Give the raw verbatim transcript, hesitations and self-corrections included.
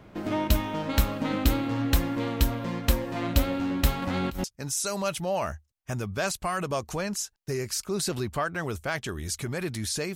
And so much more. And the best part about Quince, they exclusively partner with factories committed to safe,